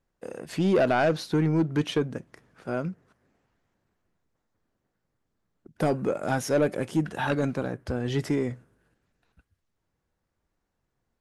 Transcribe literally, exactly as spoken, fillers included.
في العاب ستوري مود بتشدك، فاهم؟ طب هسألك، اكيد حاجة انت لعبتها، جي تي ايه.